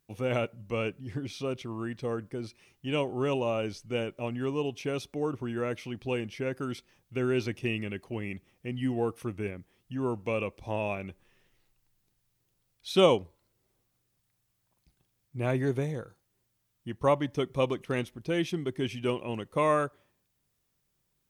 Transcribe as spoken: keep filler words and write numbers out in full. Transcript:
that, but you're such a retard because you don't realize that on your little chessboard where you're actually playing checkers, there is a king and a queen, and you work for them. You are but a pawn. So, now you're there. You probably took public transportation because you don't own a car.